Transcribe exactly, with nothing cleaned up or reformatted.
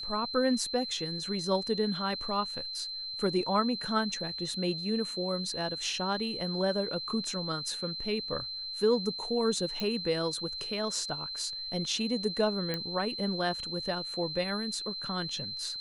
Proper inspections resulted in high profits, for the Army contractors made uniforms out of shoddy and leather accoutrements from paper, filled the cores of hay bales with kale stalks, and cheated the government right and left without forbearance or conscience.